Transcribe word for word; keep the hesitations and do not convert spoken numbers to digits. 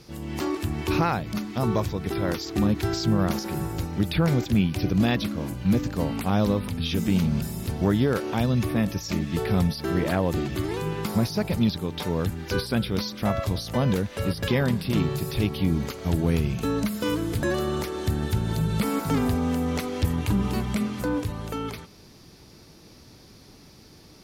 Hi, I'm Buffalo guitarist Mike Smorowski. Return with me to the magical, mythical Isle of Jabim, where your island fantasy becomes reality. My second musical tour to sensuous tropical splendor is guaranteed to take you away.